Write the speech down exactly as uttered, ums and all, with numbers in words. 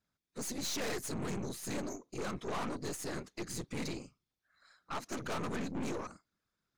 Посвящается моему сыну и Антуану де Сент-Экзюпери. Автор Ганова Людмила.